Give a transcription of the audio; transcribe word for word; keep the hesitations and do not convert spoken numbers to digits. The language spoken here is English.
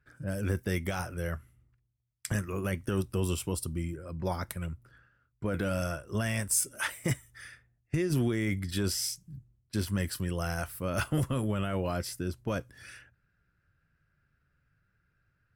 uh, that they got there. And like those, those are supposed to be uh, blocking him. But uh, Lance, his wig just just makes me laugh uh, when I watch this. But